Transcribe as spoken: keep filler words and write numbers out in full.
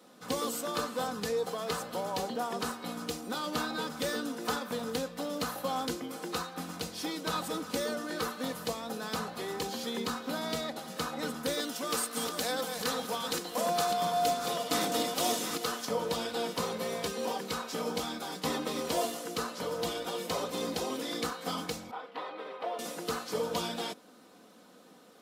Cross all the neighbors' borders. Now when I came having little fun, she doesn't care if the fun and game she play is dangerous to everyone. Oh, give me hope, Joanna, give me hope, Joanna, give me hope, Joanna, for the morning come. Joanna.